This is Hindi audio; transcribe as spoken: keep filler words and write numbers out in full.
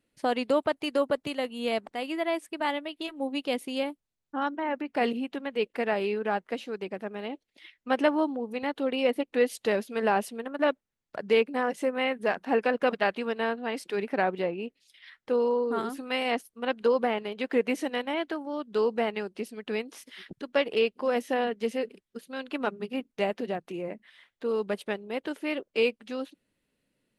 सॉरी, दो पत्ती दो पत्ती लगी है। बताइए जरा इसके बारे में कि ये मूवी कैसी है। हाँ, मैं अभी कल ही तो मैं देख कर आई हूँ, रात का शो देखा था मैंने। मतलब वो मूवी ना थोड़ी ऐसे ट्विस्ट है उसमें लास्ट में ना, मतलब देखना वैसे मैं हल्का हल्का बताती हूँ वरना तुम्हारी स्टोरी खराब हो जाएगी। तो हाँ। उसमें ऐस- मतलब दो बहनें हैं, जो कृति सनन है तो वो दो बहनें होती है इसमें ट्विंस। तो पर एक को ऐसा जैसे उसमें उनकी मम्मी की डेथ हो जाती है तो बचपन में, तो फिर एक जो